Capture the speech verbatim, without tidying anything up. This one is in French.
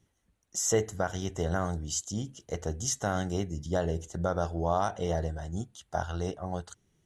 Cette variété linguistique est à distinguer des dialectes bavarois et alémaniques parlés en Autriche.